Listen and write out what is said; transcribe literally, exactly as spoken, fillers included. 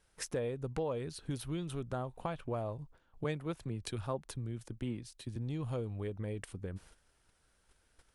Next day, the boys, whose wounds were now quite well, went with me to help to move the bees to the new home we had made for them.